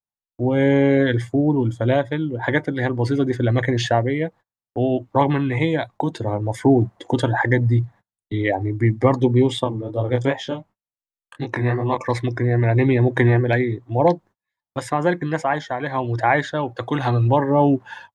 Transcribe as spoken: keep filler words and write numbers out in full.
والفول والفلافل والحاجات اللي هي البسيطة دي في الأماكن الشعبية. ورغم إن هي كترة، المفروض كتر الحاجات دي يعني بي برضه بيوصل لدرجات وحشة، ممكن يعمل نقرس، ممكن يعمل أنيميا، ممكن يعمل أي مرض. بس مع ذلك الناس عايشة عليها ومتعايشة وبتاكلها من بره،